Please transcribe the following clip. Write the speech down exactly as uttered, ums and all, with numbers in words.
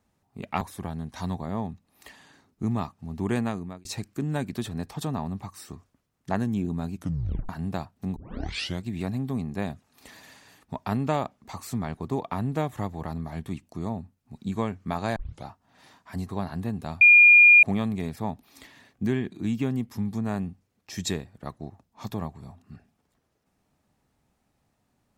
이 악수라는 단어가요. 음악, 뭐 노래나 음악이 채 끝나기도 전에 터져 나오는 박수. 나는 이 음악이 안다는 걸 하기 위한 행동인데 뭐 안다 박수 말고도 안다 브라보라는 말도 있고요. 뭐 이걸 막아야 한다. 아니 그건 안 된다. 공연계에서 늘 의견이 분분한 주제라고 하더라고요.